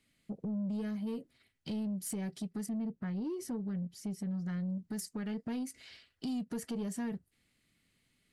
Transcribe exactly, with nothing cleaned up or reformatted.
un viaje, eh, sea aquí pues en el país o bueno, si se nos dan pues fuera del país. Y pues quería saber